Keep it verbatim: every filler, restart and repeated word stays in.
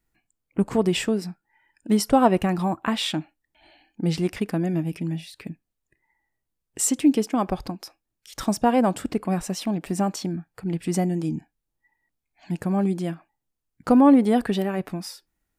le cours des choses, l'histoire avec un grand H, mais je l'écris quand même avec une majuscule. C'est une question importante, qui transparaît dans toutes les conversations les plus intimes, comme les plus anodines. Mais comment lui dire ? Comment lui dire que j'ai la réponse ?